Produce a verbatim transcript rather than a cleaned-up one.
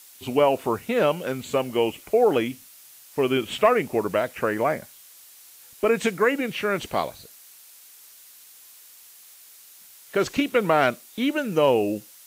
well for him and some goes poorly for the starting quarterback, Trey Lance. But it's a great insurance policy. Because keep in mind, even though